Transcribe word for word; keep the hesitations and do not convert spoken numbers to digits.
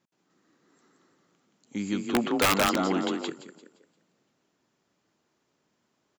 ютуб танки мультики